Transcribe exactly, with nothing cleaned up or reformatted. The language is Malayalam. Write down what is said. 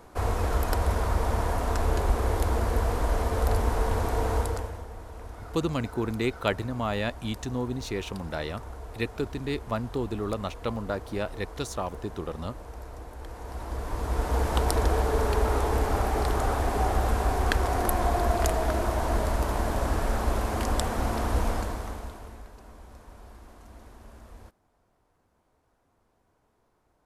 മുപ്പത് മണിക്കൂറിന്റെ കഠിനമായ ഈറ്റുനോവിന് ശേഷമുണ്ടായ രക്തത്തിന്റെ വൻതോതിലുള്ള നഷ്ടമുണ്ടാക്കിയ രക്തസ്രാവത്തെ തുടർന്ന്